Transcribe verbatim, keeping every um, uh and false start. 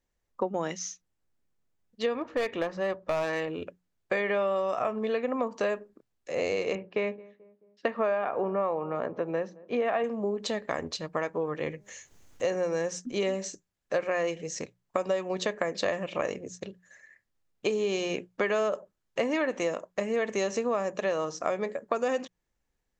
¿Cómo es? Yo me fui a clase de pádel, pero a mí lo que no me gusta eh, es que se juega uno a uno, ¿entendés? Y hay mucha cancha para cubrir, ¿entendés? Y es re difícil. Cuando hay mucha cancha es re difícil. Y, pero es divertido, es divertido si juegas entre dos. A mí me, enca- cuando es entre